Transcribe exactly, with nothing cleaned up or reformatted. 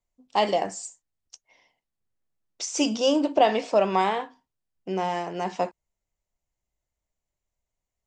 Aliás, seguindo para me formar na, na